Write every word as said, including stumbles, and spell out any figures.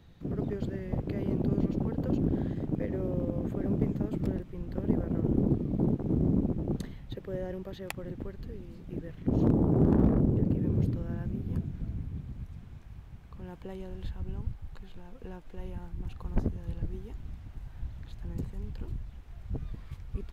propios de, que hay en todos los puertos, pero fueron pintados por el pintor Ibarrola. Se puede dar un paseo por el puerto y, y verlos. Y aquí vemos toda la villa, con la playa del Sablón, que es la, la playa más conocida de la villa, que está en el centro.